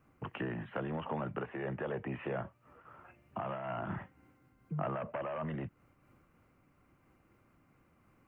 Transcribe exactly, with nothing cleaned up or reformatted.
porque salimos con el presidente a Leticia a la, a la parada militar.